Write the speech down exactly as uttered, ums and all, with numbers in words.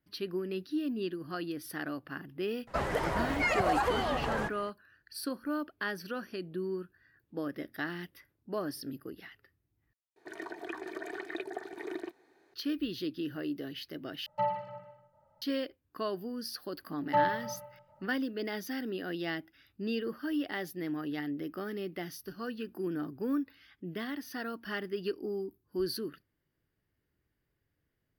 چگونگی نیروهای سراپرده و جایگاهشان را سهراب از راه دور با دقت باز می‌گوید. چه ویژگی‌هایی داشته باشد؟ چه کاووس خودکامه است، ولی به نظر می آید نیروهایی از نمایندگان دسته‌های گوناگون در سراپرده او حضور.